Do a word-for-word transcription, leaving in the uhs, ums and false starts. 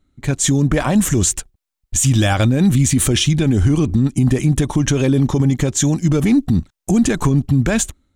Kommunikation beeinflusst. Sie lernen, wie sie verschiedene Hürden in der interkulturellen Kommunikation überwinden und der Kunden best